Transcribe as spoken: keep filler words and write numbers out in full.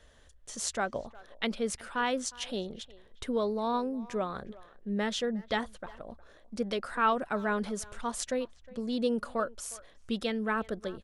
to struggle, and his cries changed to a long-drawn, measured death rattle. Did the crowd around his prostrate, bleeding corpse begin rapidly